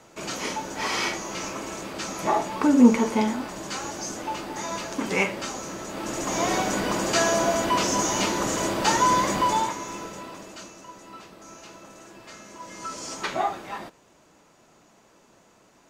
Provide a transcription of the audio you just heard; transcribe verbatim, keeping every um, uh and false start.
Put them cut out. Yeah.